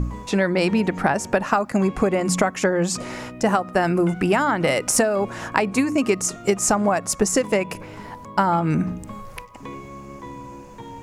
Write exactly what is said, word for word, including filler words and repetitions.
or maybe depressed, but how can we put in structures to help them move beyond it? So I do think it's it's somewhat specific. Um,